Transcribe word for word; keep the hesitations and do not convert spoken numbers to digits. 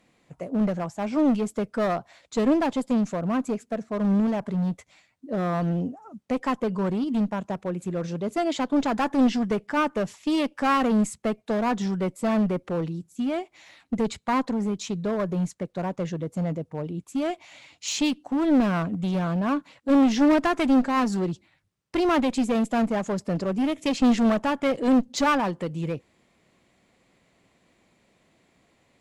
Unde vreau să ajung este că, cerând aceste informații, Expert Forum nu le-a primit um, pe categorii din partea polițiilor județene și atunci a dat în judecată fiecare inspectorat județean de poliție, deci patruzeci și două de inspectorate județene de poliție și, culmea, Diana, în jumătate din cazuri, prima decizie a instanței a fost într-o direcție și în jumătate în cealaltă direcție.